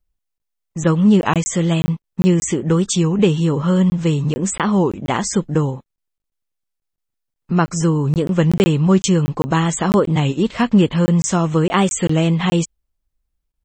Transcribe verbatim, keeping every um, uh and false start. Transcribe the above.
Giống như Iceland, như sự đối chiếu để hiểu hơn về những xã hội đã sụp đổ. Mặc dù những vấn đề môi trường của ba xã hội này ít khắc nghiệt hơn so với Iceland hay